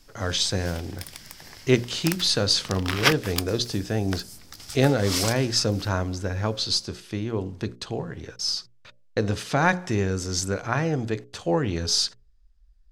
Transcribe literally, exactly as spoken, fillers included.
our sin. It keeps us from living those two things in a way sometimes that helps us to feel victorious. And the fact is, is that I am victorious